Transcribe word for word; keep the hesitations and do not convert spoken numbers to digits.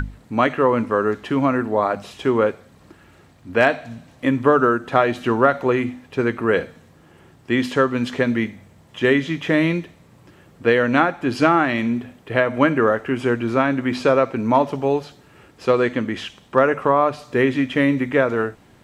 microinverter, two hundred watts to it. That inverter ties directly to the grid. These turbines can be daisy chained. They are not designed to have wind directors. They're designed to be set up in multiples so they can be spread across, daisy chained together.